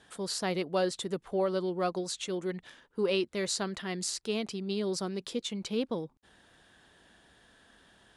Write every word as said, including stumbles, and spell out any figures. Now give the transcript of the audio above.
dreadful sight it was to the poor little Ruggles children, who ate their sometimes scanty meals on the kitchen table.